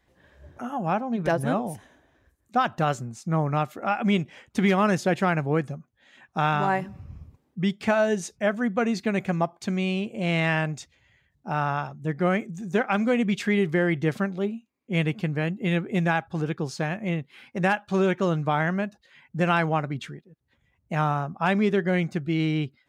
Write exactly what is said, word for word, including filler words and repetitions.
Oh, I don't even dozens? know. Not dozens. No, not for, I mean, to be honest, I try and avoid them. Um, Why? Because everybody's going to come up to me and uh, they're going, they're, I'm going to be treated very differently in a convent, in, a, in that political sense, in, in that political environment than I want to be treated. Um, I'm either going to be